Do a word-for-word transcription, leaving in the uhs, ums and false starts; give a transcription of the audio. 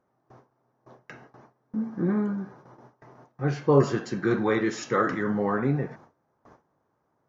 Mm-hmm. I suppose it's a good way to start your morning. If